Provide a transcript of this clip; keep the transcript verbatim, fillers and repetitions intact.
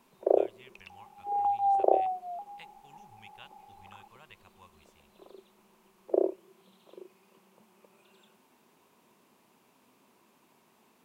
আৰ্যেৰ প্ৰেমৰ আগ্ৰহী হিচাপে এক সৰু ভূমিকাত অভিনয় কৰা দেখা পোৱা গৈছিল।